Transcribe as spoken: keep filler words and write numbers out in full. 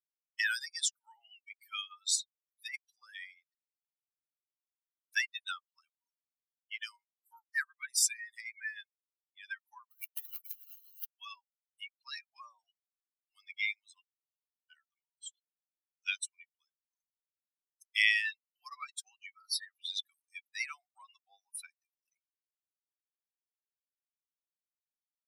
And I think it's grown because they played, they did not play well. You know, everybody's saying, hey man, you know, their quarterback. Well, he played well when the game was on better than most. That's when he played well. And what have I told you about San Francisco? If they don't run the ball effectively,